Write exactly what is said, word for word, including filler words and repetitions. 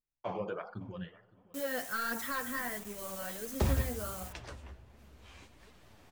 差不多对吧？跟国内。对啊，差太多了，尤其是那个